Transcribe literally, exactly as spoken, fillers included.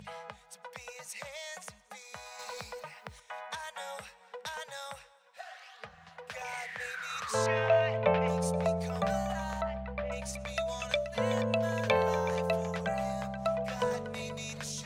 to be his hands and feet. I know, I know, God made me to shine, makes me come alive, makes me wanna live my life for him. God made me to shine.